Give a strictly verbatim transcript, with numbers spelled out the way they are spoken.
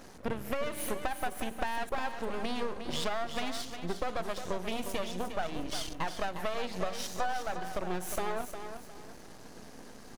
prevê-se capacitar quatro mil jovens de todas as províncias do país, através da Escola de Formação